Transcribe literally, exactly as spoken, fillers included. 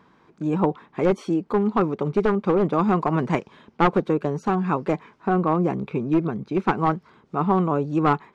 二號喺一次公開活動之中討論咗香港問題，包括最近生效嘅香港人權與民主法案。馬康奈爾話